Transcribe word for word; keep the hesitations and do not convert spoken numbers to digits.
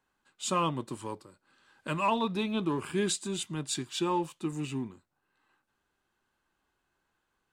samen te vatten en alle dingen door Christus met zichzelf te verzoenen.